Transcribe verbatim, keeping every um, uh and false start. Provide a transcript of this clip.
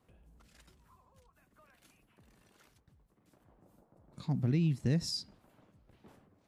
Can't believe this.